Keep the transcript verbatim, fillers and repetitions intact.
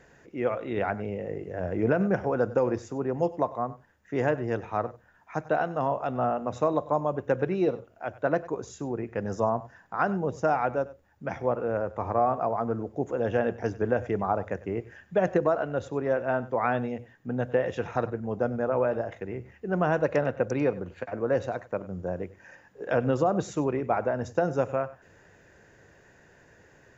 يعني يلمح إلى الدور السوري مطلقا في هذه الحرب، حتى أنه أن نصر الله قام بتبرير التلكؤ السوري كنظام عن مساعدة محور طهران أو عن الوقوف إلى جانب حزب الله في معركته، باعتبار أن سوريا الآن تعاني من نتائج الحرب المدمرة وإلى آخره. إنما هذا كان تبرير بالفعل وليس أكثر من ذلك. النظام السوري بعد أن استنزف